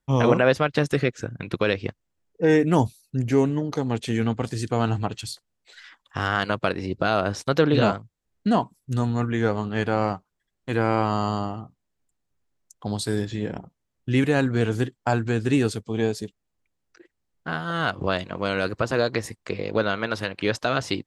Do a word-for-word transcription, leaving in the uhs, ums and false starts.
¿Alguna Ajá. vez marchaste Hexa en tu colegio? Eh, no, yo nunca marché, yo no participaba en las marchas. Ah, no participabas, no te No, obligaban. no, no me obligaban, era, era, ¿cómo se decía? Libre albedri- albedrío, se podría decir. Ah, bueno, bueno, lo que pasa acá que es que, bueno, al menos en el que yo estaba, sí,